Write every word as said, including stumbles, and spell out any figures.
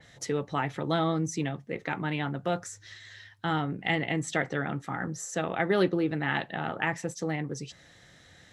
to apply for loans, you know, if they've got money on the books, um, and, and start their own farms. So I really believe in that. Uh, access to land was a